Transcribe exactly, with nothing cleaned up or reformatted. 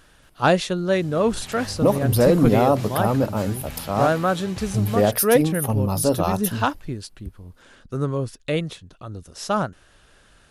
I shall lay no stress on Noch the im selben Jahr bekam er einen Vertrag im Werksteam von Maserati.